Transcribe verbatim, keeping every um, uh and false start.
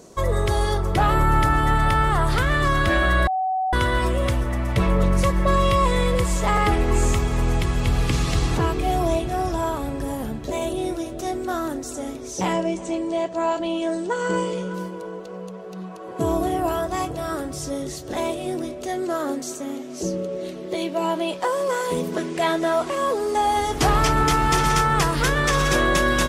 Everything that brought me alive, but we're all like monsters, playing with the monsters. They brought me alive, but got no alibi.